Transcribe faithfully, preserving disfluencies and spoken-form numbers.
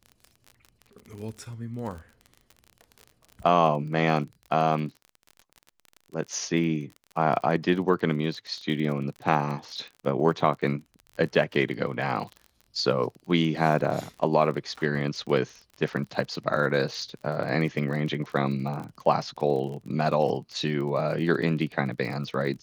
Well, tell me more. Oh man, um, let's see. I, I did work in a music studio in the past, but we're talking a decade ago now. So we had uh, a lot of experience with different types of artists, uh, anything ranging from uh, classical metal to uh, your indie kind of bands, right?